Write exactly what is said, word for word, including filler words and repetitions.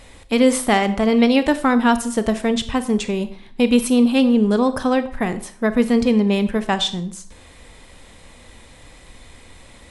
It is said that in many of the farmhouses of the French peasantry may be seen hanging little colored prints representing the main professions.